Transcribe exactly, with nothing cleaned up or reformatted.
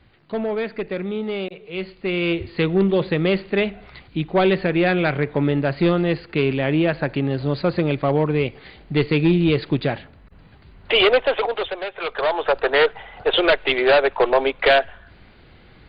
¿Cómo ves que termine este segundo semestre y cuáles serían las recomendaciones que le harías a quienes nos hacen el favor de, de seguir y escuchar? Sí, en este segundo semestre lo que vamos a tener es una actividad económica